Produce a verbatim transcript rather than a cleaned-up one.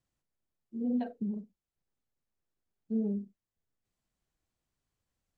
Biên tập. Ừ.